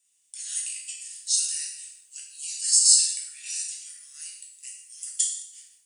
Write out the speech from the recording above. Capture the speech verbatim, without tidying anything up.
package so that what you as a senator have in your mind and want